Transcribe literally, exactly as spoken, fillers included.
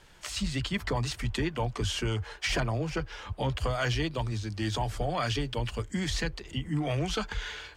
Six équipes qui ont disputé donc ce challenge entre âgés donc des, des enfants âgés d'entre U sept et U onze.